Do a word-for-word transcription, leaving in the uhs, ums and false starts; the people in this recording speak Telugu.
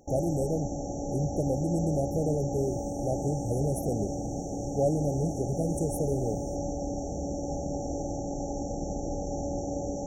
కానీ మేడం, ఇంతమంది ముందు మాట్లాడాలంటే నాకు భయం వస్తుంది. వాళ్ళు నన్ను ఎగతాళి చేస్తారేమో.